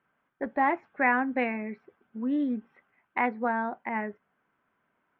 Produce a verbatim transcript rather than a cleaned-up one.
The best ground bears weeds as well as